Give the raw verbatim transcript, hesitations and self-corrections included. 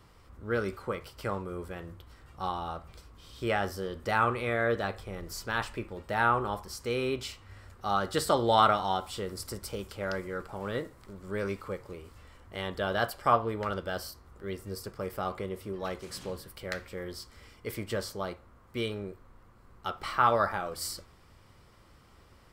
really quick kill move, and uh, he has a down air that can smash people down off the stage. Uh, just a lot of options to take care of your opponent really quickly. And uh, that's probably one of the best reasons to play Falcon if you like explosive characters, if you just like being a powerhouse